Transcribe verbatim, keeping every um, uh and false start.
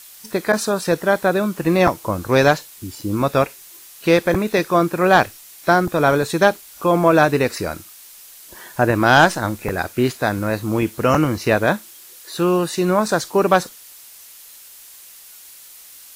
En este caso se trata de un trineo con ruedas y sin motor que permite controlar tanto la velocidad como la dirección. Además, aunque la pista no es muy pronunciada, sus sinuosas curvas